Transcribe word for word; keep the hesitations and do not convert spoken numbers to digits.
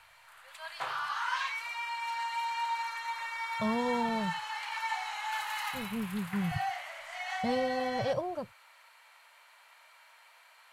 ああ。うんうんうんうん。えー、え、音楽